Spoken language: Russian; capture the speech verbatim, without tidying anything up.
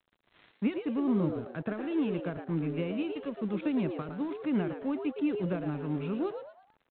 Версий было много. Отравление лекарством для диабетиков, удушение подушкой, наркотики, удар ножом в живот.